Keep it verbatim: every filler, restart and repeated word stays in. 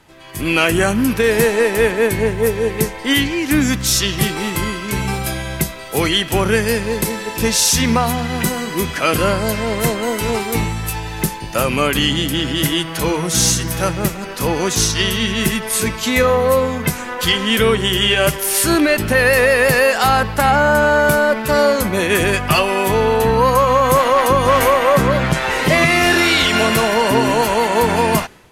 悩んでいるうち老いぼれてしまうからたまりとした年月を黄色い集めて温め合おう。